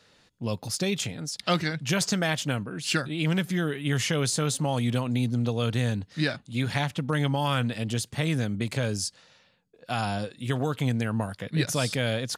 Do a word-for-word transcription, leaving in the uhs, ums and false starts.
local stagehands. Okay. Just to match numbers. Sure. Even if your your show is so small you don't need them to load in. Yeah. You have to bring them on and just pay them because uh, you're working in their market. Yes. It's like a it's